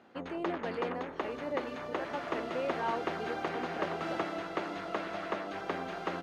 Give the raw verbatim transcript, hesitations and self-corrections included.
एतेन बलेन हैदर् अली पुनः खण्डे राव् विरुद्धं प्रवृत्तम्।